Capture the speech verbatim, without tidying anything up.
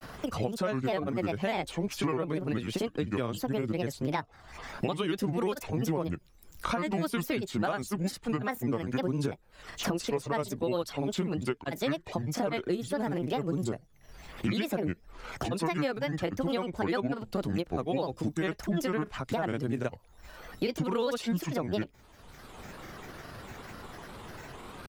검찰 개혁안에 대해 청취자를 보내주신 의견 소개해드리겠습니다. 먼저 유튜브로 정지원님. 칼도 쓸 수 있지만 쓰고 싶은 데만 쓴다는 게 문제. 정치를 써가지고 정치 문제까지 검찰을 의존하는 게 문제. 이기사님, 검찰개혁은 대통령 권력으로부터 독립하고 국회의 통제를 받게 하면 됩니다. 유튜브로 신수정님.